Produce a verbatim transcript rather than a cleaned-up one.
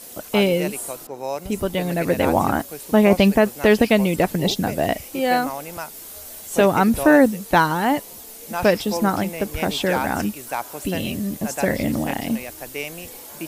is people doing whatever they want. Like, I think that there's like a new definition of it. Yeah. So I'm for that, but just not like the pressure around being a certain way.